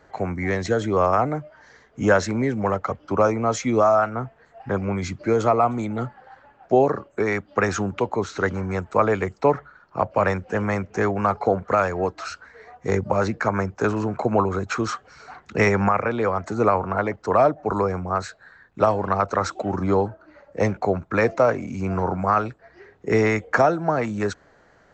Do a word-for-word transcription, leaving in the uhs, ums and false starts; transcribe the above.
convivencia ciudadana y asimismo la captura de una ciudadana en el municipio de Salamina por eh, presunto constreñimiento al elector, aparentemente una compra de votos. Eh, básicamente esos son como los hechos eh, más relevantes de la jornada electoral. Por lo demás, la jornada transcurrió en completa y normal eh, calma y es